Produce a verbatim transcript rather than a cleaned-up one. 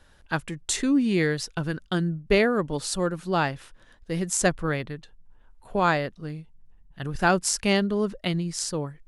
After two years of an unbearable sort of life, they had separated, quietly and without scandal of any sort.